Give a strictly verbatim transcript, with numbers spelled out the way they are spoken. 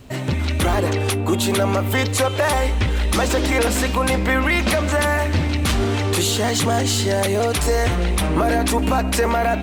Prada, Gucci na mavitu bei, maisha kila siku ni pirika mzee. Tushash maisha yote, mara tupate mara